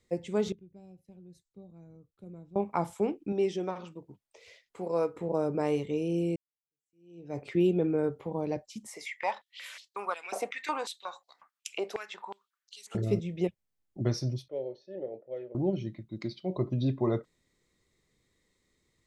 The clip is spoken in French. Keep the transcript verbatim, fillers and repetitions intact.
Bah, tu vois, je peux pas faire le sport, heu, comme avant à fond, mais je marche beaucoup pour, heu, pour, heu, m'aérer, évacuer, même, heu, pour, heu, la petite, c'est super. Donc voilà, moi, c'est plutôt le sport, quoi. Et toi, du coup, qu'est-ce qui te fait Heu, du bien? bah, c'est du sport aussi, mais on pourra y revenir. J'ai quelques questions. Quand tu dis pour la